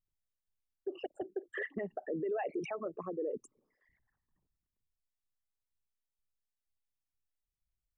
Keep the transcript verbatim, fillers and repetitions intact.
دلوقتي الحكم بتاعها دلوقتي